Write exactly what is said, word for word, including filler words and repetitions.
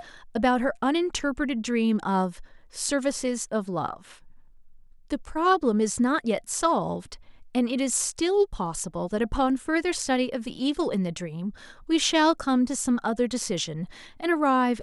about her uninterpreted dream of services of love. The problem is not yet solved, and it is still possible that upon further study of the evil in the dream, we shall come to some other decision and arrive